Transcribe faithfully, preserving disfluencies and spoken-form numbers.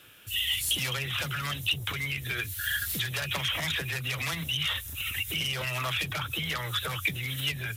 qu'il y aurait simplement une petite poignée de, de dates en France, c'est-à-dire moins de dix. Et on en fait partie. Il faut savoir que des milliers de,